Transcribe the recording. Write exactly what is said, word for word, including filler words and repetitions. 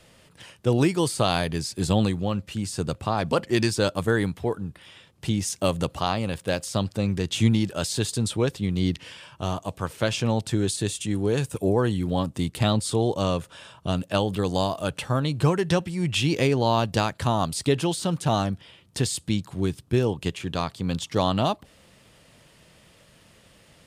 The legal side is, is only one piece of the pie, but it is a, a very important piece of the pie. And if that's something that you need assistance with, you need uh, a professional to assist you with, or you want the counsel of an elder law attorney, go to W G A law dot com. Schedule some time to speak with Bill. Get your documents drawn up.